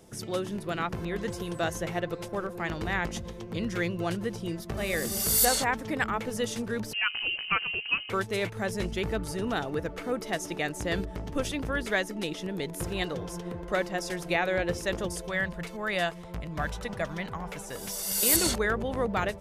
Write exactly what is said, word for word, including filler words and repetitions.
Explosions went off near the team bus ahead of a quarterfinal match, injuring one of the team's players. South African opposition groups birthday of President Jacob Zuma with a protest against him, pushing for his resignation amid scandals. Protesters gathered at a central square in Pretoria and marched to government offices. And a wearable robotic